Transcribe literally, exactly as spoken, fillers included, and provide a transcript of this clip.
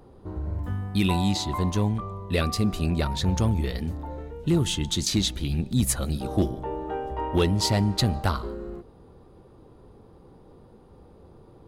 一零一十分钟，两千坪养生庄园，六十至七十坪一层一户，文山正大。